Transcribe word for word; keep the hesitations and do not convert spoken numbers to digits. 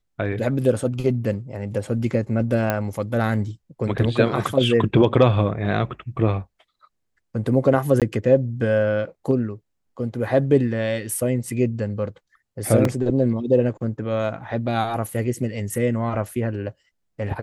ايوه. بحب الدراسات جدا، يعني الدراسات دي كانت مادة مفضلة عندي. ما كنت كنتش ممكن ما أحفظ كنتش كنت ال... بكرهها يعني، انا كنت بكرهها. كنت ممكن أحفظ الكتاب آه، كله. كنت بحب ال- الساينس جدا برضه. حلو. الساينس ده من المواد اللي أنا كنت بحب أعرف فيها جسم الإنسان، وأعرف فيها ال- الحاجات